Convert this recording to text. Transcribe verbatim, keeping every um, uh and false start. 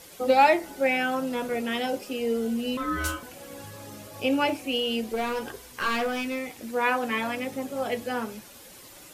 George Brown, number nine oh two, N Y C, brown eyeliner, brow and eyeliner pencil. It's um